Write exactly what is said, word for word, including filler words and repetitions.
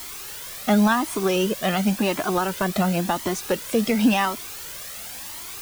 And lastly, and I think we had a lot of fun talking about this, but figuring out